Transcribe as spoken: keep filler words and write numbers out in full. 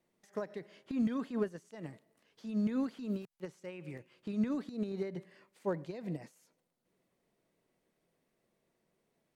collector, he knew he was a sinner. He knew he needed a Savior. He knew he needed forgiveness.